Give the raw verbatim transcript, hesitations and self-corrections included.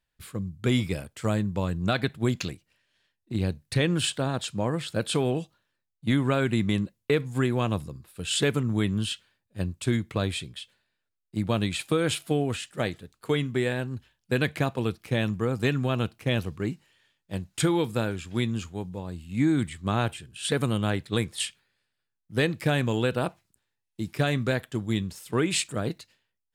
from Bega, trained by Nugget Wheatley. He had ten starts, Morris, that's all. You rode him in every one of them for seven wins and two placings. He won his first four straight at Queanbeyan, then a couple at Canberra, then one at Canterbury, and two of those wins were by huge margins, seven and eight lengths. Then came a let-up. He came back to win three straight,